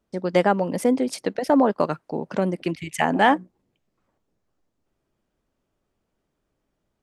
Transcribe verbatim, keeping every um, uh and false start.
그리고 내가 먹는 샌드위치도 뺏어 먹을 것 같고 그런 느낌 들지 않아?